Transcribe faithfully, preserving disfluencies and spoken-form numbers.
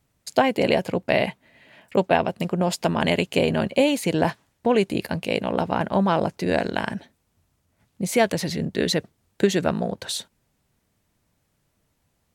Taiteilijat rupeaa, rupeavat niin kuin nostamaan eri keinoin, ei sillä politiikan keinolla, vaan omalla työllään. Niin sieltä se syntyy se pysyvä muutos.